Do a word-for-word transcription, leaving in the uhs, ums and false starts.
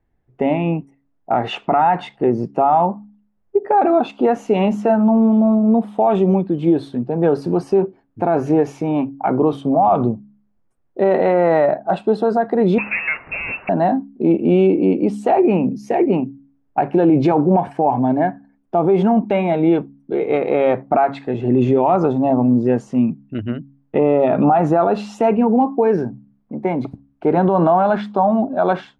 tem as práticas e tal. E, cara, eu acho que a ciência não, não, não foge muito disso, entendeu? Se você trazer assim, a grosso modo, é, é, as pessoas acreditam, né? E, e, e seguem, seguem aquilo ali de alguma forma, né? Talvez não tenha ali é, é, práticas religiosas, né? Vamos dizer assim, uhum. é, mas elas seguem alguma coisa, entende? Querendo ou não, elas estão, elas